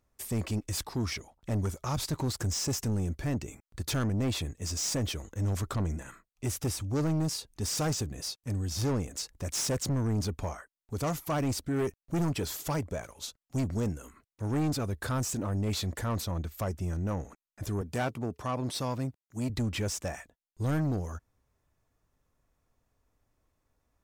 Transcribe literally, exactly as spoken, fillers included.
Thinking is crucial, and with obstacles consistently impending, determination is essential in overcoming them. It's this willingness, decisiveness, and resilience that sets Marines apart. With our fighting spirit, we don't just fight battles, we win them. Marines are the constant our nation counts on to fight the unknown, and through adaptable problem solving, we do just that. Learn more